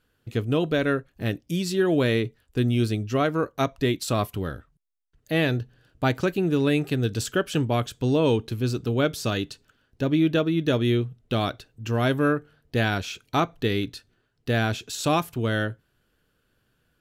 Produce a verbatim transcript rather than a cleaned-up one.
Think of no better and easier way than using driver update software. And by clicking the link in the description box below to visit the website w w w dot driver dash update dash software